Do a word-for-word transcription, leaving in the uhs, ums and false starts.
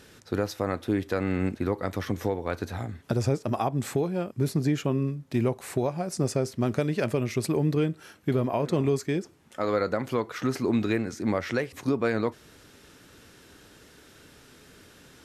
sodass wir natürlich dann die Lok einfach schon vorbereitet haben. Das heißt, am Abend vorher müssen Sie schon die Lok vorheizen? Das heißt, man kann nicht einfach einen Schlüssel umdrehen, wie beim Auto und los geht's? Also bei der Dampflok Schlüssel umdrehen ist immer schlecht. Früher bei der Lok